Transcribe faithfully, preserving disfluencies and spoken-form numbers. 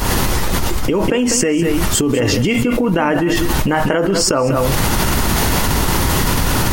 Eu pensei sobre as dificuldades na tradução.